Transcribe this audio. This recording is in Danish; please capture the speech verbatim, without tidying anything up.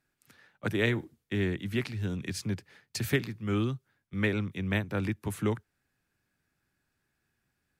Og det er jo øh, i virkeligheden et sådan et tilfældigt møde mellem en mand, der er lidt på flugt